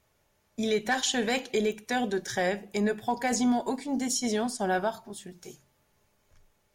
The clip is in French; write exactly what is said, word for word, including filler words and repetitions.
Il est archevêque-électeur de Trèves et ne prend quasiment aucune décision sans l'avoir consulté.